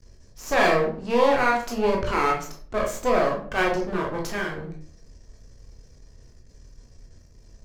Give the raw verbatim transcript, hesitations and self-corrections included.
So year after year passed, but still Guy did not return.